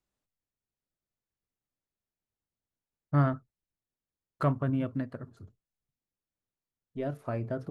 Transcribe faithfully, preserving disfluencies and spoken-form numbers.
हाँ, कंपनी अपने तरफ से। यार फायदा तो